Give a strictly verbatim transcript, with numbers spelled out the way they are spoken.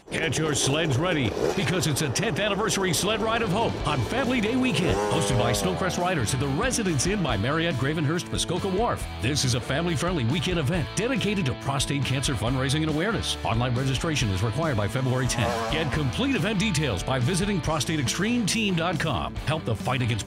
Get your sleds ready, because it's a tenth anniversary Sled Ride of Hope on Family Day weekend, hosted by Snowcrest Riders at the Residence Inn by Marriott Gravenhurst, Muskoka Wharf. This is a family-friendly weekend event dedicated to prostate cancer fundraising and awareness. Online registration is required by February tenth. Get complete event details by visiting prostate extreme team dot com. Help the fight against